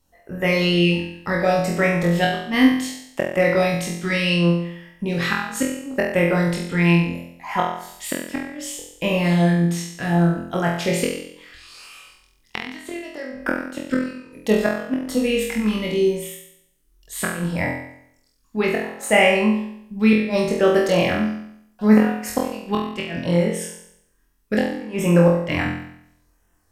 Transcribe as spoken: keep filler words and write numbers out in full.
they are going to bring development, that they're going to bring new housing, that they're going to bring health centers and um, electricity. And to say that they're going to bring development to these communities, sign here, without saying we're going to build a dam, without explaining what dam is, without using the word dam.